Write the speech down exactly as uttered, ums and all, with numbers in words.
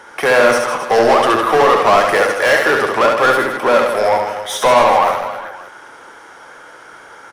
cast or want to record a podcast, Anchor is the perfect platform. Start on.